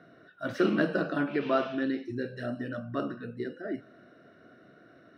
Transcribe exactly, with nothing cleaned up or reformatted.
हर्षल मेहता कांड के बाद मैंने इधर ध्यान देना बंद कर दिया था।